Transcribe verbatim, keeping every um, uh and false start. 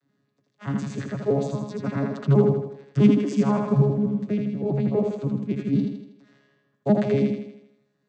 zwanzig Vorsatz überhaupt genommen, wie sie abgehoben und wenn, wo, wie oft und wie viel. Okay.